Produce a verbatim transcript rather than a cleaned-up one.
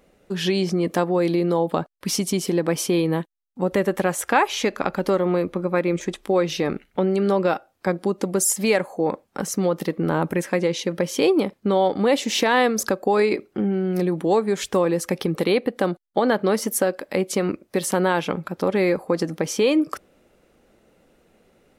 жизни того или иного посетителя бассейна. Вот этот рассказчик, о котором мы поговорим чуть позже, он немного как будто бы сверху смотрит на происходящее в бассейне, но мы ощущаем, с какой м, любовью, что ли, с каким трепетом он относится к этим персонажам, которые ходят в бассейн.